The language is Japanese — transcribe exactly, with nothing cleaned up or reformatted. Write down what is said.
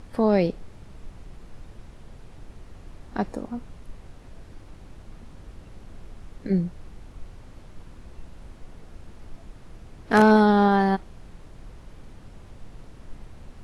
ぽい。あとは？うん。あー、